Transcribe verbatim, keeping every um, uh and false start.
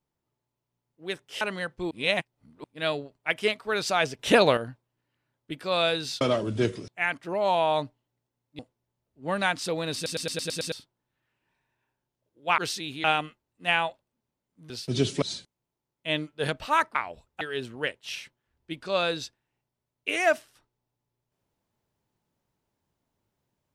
with Vladimir Putin. Yeah, you know, I can't criticize a killer because, not ridiculous. After all, you know, we're not so innocent. Hypocrisy here. Um, now, this it's just and the hypocrisy here is rich because if